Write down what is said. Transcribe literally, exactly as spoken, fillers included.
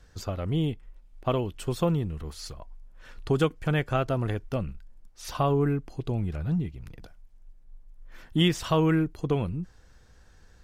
그 사람이 바로 조선인으로서 도적편에 가담을 했던 사울포동이라는 얘기입니다. 이 사울포동은